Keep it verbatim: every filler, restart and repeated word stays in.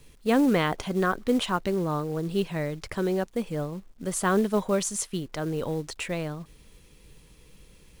Young Matt had not been chopping long when he heard, coming up the hill, the sound of a horse's feet on the old trail.